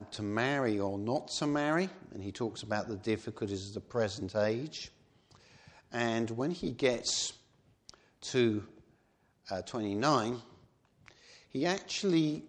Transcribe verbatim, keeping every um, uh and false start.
to marry or not to marry, and he talks about the difficulties of the present age. And when he gets to uh, twenty-nine, he actually